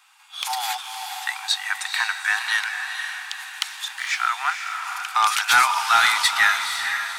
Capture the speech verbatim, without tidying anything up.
thing, so you have to kind of bend in. So you try one, um, and that'll allow you to get